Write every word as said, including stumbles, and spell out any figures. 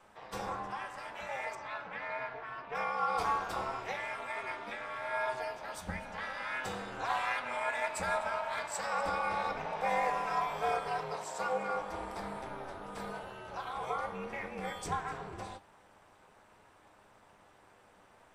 Time.